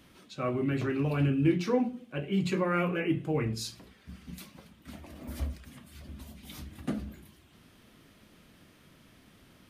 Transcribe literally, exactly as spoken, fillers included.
So we're measuring line and neutral at each of our outletted points.